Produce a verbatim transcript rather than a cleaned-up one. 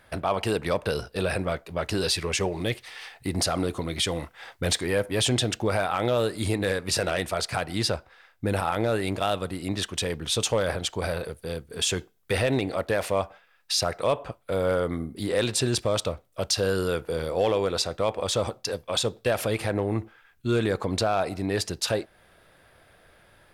han bare var ked af at blive opdaget, eller han var, var ked af situationen, ikke? I den samlede kommunikation. Man skulle, jeg, jeg synes, han skulle have angret i hende, hvis han rent faktisk har det i sig, men har angret i en grad, hvor det er indiskutabelt, så tror jeg, at han skulle have øh, søgt behandling, og derfor sagt op øh, i alle tillidsposter, og taget øh, overlov eller sagt op, og så, og så derfor ikke have nogen yderligere kommentarer i de næste tre